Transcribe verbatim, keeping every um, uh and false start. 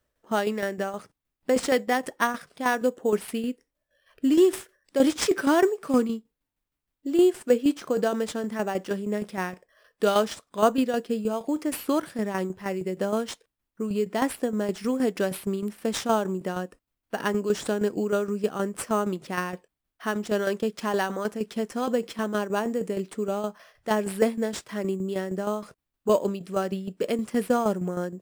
پایین انداخت. به شدت اخم کرد و پرسید لیف داری چی کار میکنی؟ لیف به هیچ کدامشان توجهی نکرد. داشت قابی را که یاقوت سرخ رنگ پریده داشت روی دست مجروح جاسمین فشار میداد و انگشتان او را روی آن تا میکرد، همچنان که کلمات کتاب کمربند دلتورا در ذهنش طنین میانداخت. با امیدواری به انتظار ماند.